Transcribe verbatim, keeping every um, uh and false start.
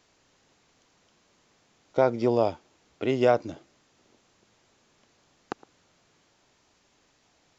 как дела приятно